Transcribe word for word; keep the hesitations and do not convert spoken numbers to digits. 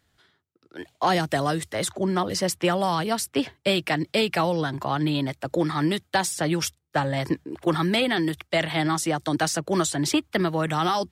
ajatella yhteiskunnallisesti ja laajasti, eikä, eikä ollenkaan niin, että kunhan nyt tässä just tälleen, kunhan meidän nyt perheen asiat on tässä kunnossa, niin sitten me voidaan auttaa